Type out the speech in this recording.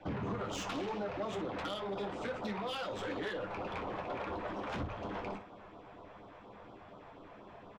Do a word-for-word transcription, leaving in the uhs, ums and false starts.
Could have sworn that wasn't a gun within fifty miles of here.